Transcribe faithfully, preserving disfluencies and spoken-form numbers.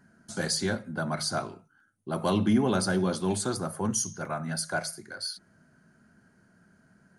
Espècie demersal, la qual viu a les aigües dolces de fonts subterrànies càrstiques.